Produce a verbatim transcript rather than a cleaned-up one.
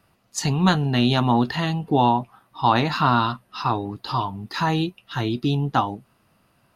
請問你有無聽過海下喉塘溪喺邊度？